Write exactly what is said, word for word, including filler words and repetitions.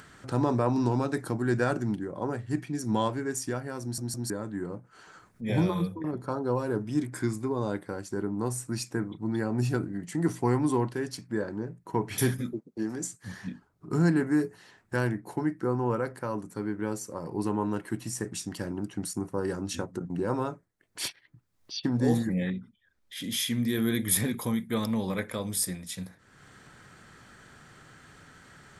Tamam ben bunu normalde kabul ederdim diyor ama hepiniz mavi ve siyah yazmışsınız ya diyor. Ondan Ya sonra kanka var ya bir kızdı bana arkadaşlarım. Nasıl işte bunu yanlış yazıyor. Çünkü foyamız ortaya çıktı yani. Kopya ettiğimiz. Öyle bir yani komik bir anı olarak kaldı. Tabii biraz aa, o zamanlar kötü hissetmiştim kendimi. Tüm sınıfa yanlış yaptım diye ama şimdi iyi. olsun yani. Ş- Şimdiye böyle güzel komik bir anı olarak kalmış senin için.